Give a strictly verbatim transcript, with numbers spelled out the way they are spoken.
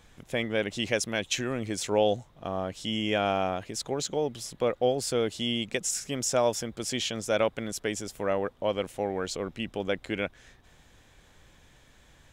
I think that he has matured in his role. Uh, he uh, he scores goals, but also he gets himself in positions that open spaces for our other forwards or people that could. Uh,